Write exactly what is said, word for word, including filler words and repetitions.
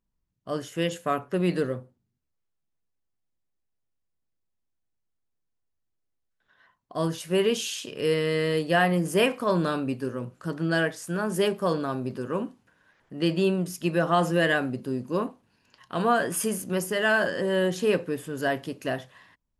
Alışveriş farklı bir durum. Alışveriş e, yani zevk alınan bir durum. Kadınlar açısından zevk alınan bir durum. Dediğimiz gibi haz veren bir duygu. Ama siz mesela e, şey yapıyorsunuz erkekler.